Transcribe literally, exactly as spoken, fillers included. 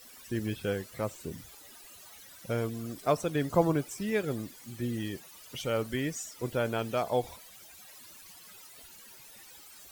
ziemlich äh, krass sind. Ähm, außerdem kommunizieren die Shelbys untereinander auch